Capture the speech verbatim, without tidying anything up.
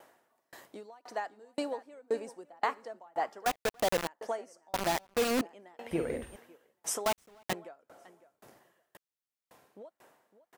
You liked that movie? Well, here are movies with that actor, by that director, set in that place, on that theme, in that period. Select and go. What,